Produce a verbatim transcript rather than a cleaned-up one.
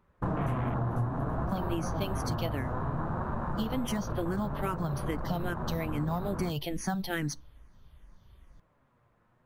Pulling these things together. Even just the little problems that come up during a normal day can sometimes